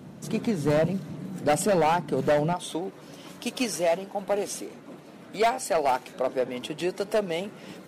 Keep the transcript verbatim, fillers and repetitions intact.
que quiserem, da CELAC ou da Unasul, que quiserem comparecer. E a CELAC, propriamente dita, também